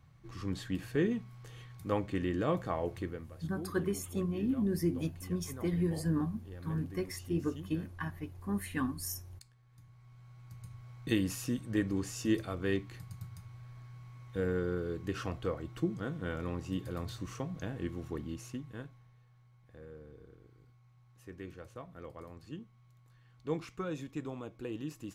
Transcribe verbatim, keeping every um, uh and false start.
que je me suis fait. Donc, elle est là, karaoke Vembasco. Notre destinée nous est dite mystérieusement dans le texte évoqué avec confiance. Et ici, des dossiers avec euh, des chanteurs et tout. Hein. Allons-y, Alain Souchon. Hein, et vous voyez ici. Hein, euh, c'est déjà ça. Alors, allons-y. Donc, je peux ajouter dans ma playlist ici.